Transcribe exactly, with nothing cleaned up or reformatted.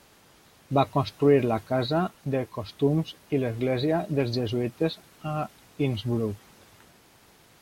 Va construir la Casa de Costums i l'església dels jesuïtes a Innsbruck.